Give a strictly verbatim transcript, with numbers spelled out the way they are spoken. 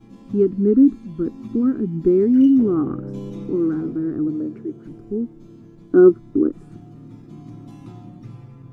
he admitted, but for a varying loss, or rather elementary principle, of bliss.